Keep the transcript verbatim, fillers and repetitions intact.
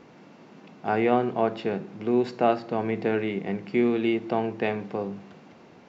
Ion Orchard Blue Stars Dormitory and Kiew Lee Tong Temple